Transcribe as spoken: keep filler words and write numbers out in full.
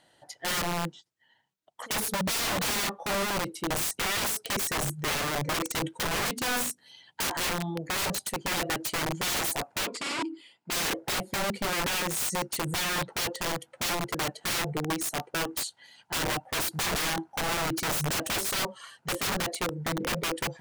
and cross-border communities, in most cases they are neglected communities. I'm glad to hear that you're very supporting, but I think you raise it a very important point that how do we support our cross-border communities, but also the fact that you've been able to